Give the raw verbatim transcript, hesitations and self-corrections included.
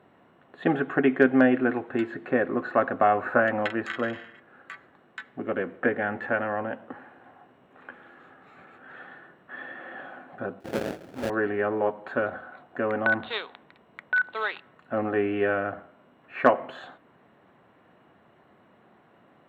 Seems a pretty good made little piece of kit. Looks like a Baofeng, obviously. We've got a big antenna on it. But uh, not really a lot uh, going on. Two, three. Only uh, shops.